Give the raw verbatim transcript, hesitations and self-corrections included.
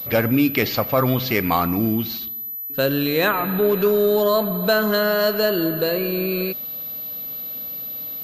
गर्मी के सफरों से मानूस। फल्यअबुदू रब्ब हाज़ल बैत,